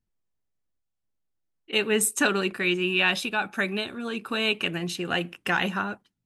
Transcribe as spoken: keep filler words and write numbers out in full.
It was totally crazy. Yeah, she got pregnant really quick and then she like guy hopped.